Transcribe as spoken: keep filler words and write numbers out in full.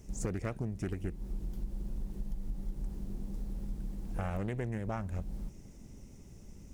สวัสดีครับคุณจิรกิจอ่าวันนี้เป็นไงบ้างครับ